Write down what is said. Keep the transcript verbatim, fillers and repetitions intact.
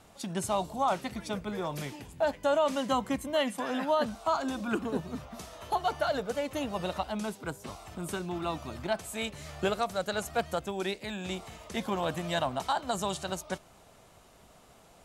xi disa u kwart jekk iċċempil li ommi. Qed tara għamil dawk it-tnejn fuq il-wan aqliblu. Ma taqlib, għet jtejwa bil-ħa M Espresso. Nselmula wkoll. Grazzi lil ħafna telespettaturi illi ikunu għedin jarawna. Għandna żewġ telespettaturi